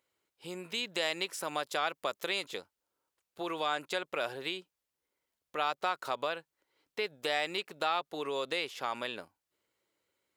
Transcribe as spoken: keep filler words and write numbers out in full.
हिंदी दैनिक समाचार पत्रें च पूर्वांचल प्रहरी, प्रातः खबर ते दैनिक दा पूर्वोदय शामल न।